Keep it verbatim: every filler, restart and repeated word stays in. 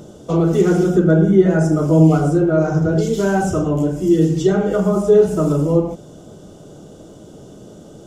سلامتی حضرت ولی از مقام معظم رهبری و سلامتی جمع حاضر صلوات